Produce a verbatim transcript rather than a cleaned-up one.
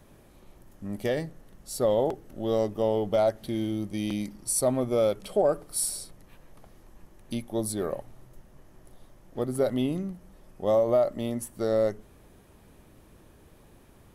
Okay, so we'll go back to the sum of the torques equals zero. What does that mean? Well, that means the